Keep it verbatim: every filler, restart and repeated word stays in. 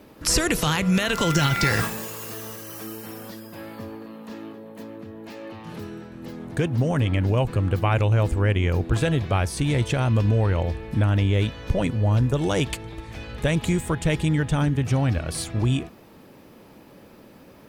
Certified medical doctor. Good morning and welcome to Vital Health Radio, presented by C H I Memorial ninety-eight point one The Lake. Thank you for taking your time to join us. We